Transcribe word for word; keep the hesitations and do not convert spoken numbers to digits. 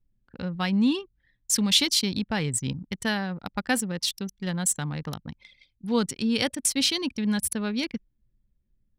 войны, сумасшедшие и поэзии. Это показывает, что для нас самое главное. Вот, и этот священник девятнадцатого века